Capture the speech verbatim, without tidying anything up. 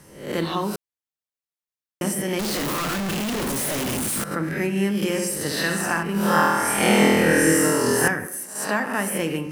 and hope destination for uncannable savings, from premium gifts to show-stopping loss and irresistible desserts. Start by saving